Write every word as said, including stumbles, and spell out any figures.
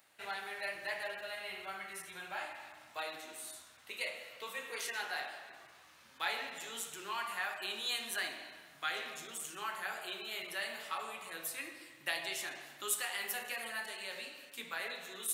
environment and that alkaline environment is given by bile juice. ठीक है, तो फिर क्वेश्चन आता है, bile juice do not have any enzyme, bile juice do not have any enzyme, how it helps in digestion? तो उसका answer क्या रहना चाहिए अभी कि bile juice